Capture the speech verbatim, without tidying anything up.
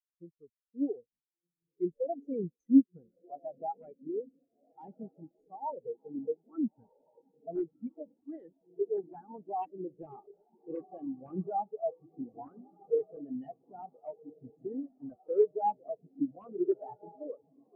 into pools. Instead of saying two printers, like I've got right here, I can consolidate them into one printer. And when people print, it will round robin the job. It'll send one job to L P P one, it'll send the next job to L P P two, and the third job to L P P one, it'll get back and forth.